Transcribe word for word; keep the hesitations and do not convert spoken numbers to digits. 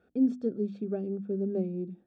Instantly she rang for the maid.